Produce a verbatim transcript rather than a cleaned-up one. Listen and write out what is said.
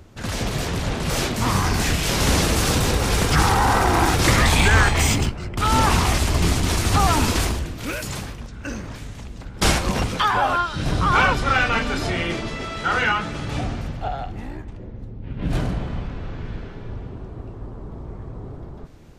That's what I like to see. Carry on. Uh.